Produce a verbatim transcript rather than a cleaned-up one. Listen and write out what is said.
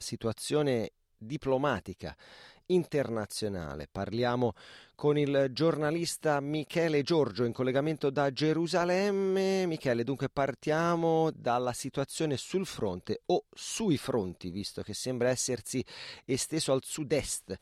situazione diplomatica internazionale. Parliamo con il giornalista Michele Giorgio in collegamento da Gerusalemme. Michele, dunque partiamo dalla situazione sul fronte o sui fronti, visto che sembra essersi esteso al sud-est